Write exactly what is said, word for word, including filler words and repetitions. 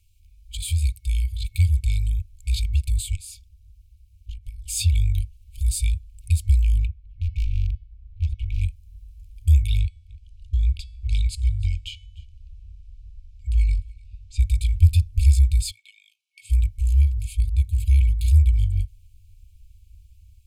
Je suis acteur, j'ai quarante et un ans et j'habite en Suisse. Je parle six langues, français, espagnol, portugais, anglais und ganz gut Deutsch. Voilà, c'était une petite présentation de moi afin de pouvoir vous faire découvrir le grain de ma voix.